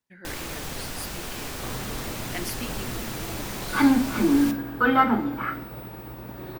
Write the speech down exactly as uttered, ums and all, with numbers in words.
to her ears, speaking and speaking. 삼 층 올라갑니다.